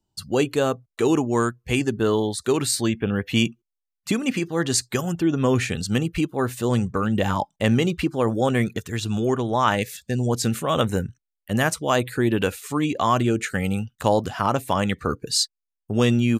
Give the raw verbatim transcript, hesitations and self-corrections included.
Wake up, go to work, pay the bills, go to sleep, and repeat. Too many people are just going through the motions. Many people are feeling burned out, and many people are wondering if there's more to life than what's in front of them. And that's why I created a free audio training called How to Find Your Purpose. When you